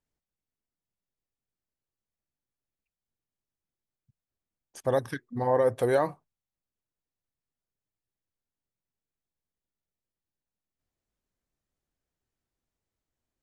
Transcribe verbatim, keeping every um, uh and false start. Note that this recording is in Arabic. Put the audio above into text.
اتفرجت على ما وراء الطبيعة.